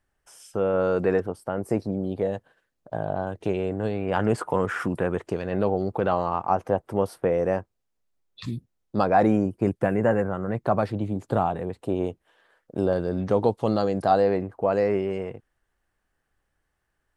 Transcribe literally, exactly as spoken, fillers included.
eh, delle sostanze chimiche eh, che noi- a noi sconosciute, perché venendo comunque da altre atmosfere, Sì. magari che il pianeta Terra non è capace di filtrare, perché il, il gioco fondamentale per il quale